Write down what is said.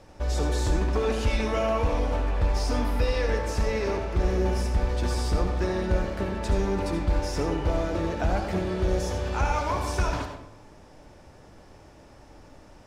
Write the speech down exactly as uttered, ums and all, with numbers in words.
Some superhero, some fairy tale bliss, just something I can turn to, somebody I can miss. I